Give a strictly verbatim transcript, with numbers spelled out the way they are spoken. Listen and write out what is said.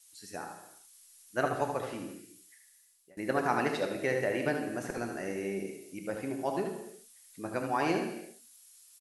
نص ساعه، ده انا بفكر فيه يعني، ده ما اتعملتش قبل كده تقريبا. مثلا يبقى في محاضر في مكان معين